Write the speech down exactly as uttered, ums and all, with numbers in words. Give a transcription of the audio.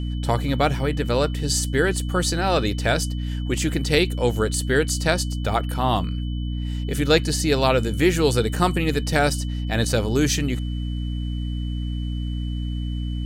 talking about how he developed his Spirits Personality Test, which you can take over at spirits test dot com. If you'd like to see a lot of the visuals that accompany the test and its evolution, you can